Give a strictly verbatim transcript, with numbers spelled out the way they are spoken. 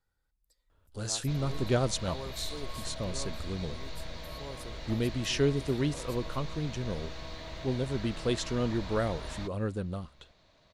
Blaspheme not the gods, Malchus, Giscon said gloomily. You may be sure that the wreath of a conquering general will never be placed around your brow if you honor them not.